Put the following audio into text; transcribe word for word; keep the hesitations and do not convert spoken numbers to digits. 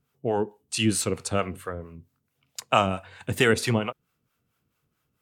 or to use sort of a term from uh, a theorist who might not